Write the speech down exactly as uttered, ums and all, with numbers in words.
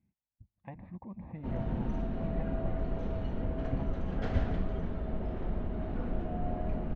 Ein flugunfähiger Flug.